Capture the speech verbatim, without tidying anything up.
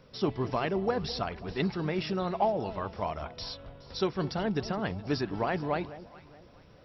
Also provide a website with information on all of our products. So from time to time, visit Ride Right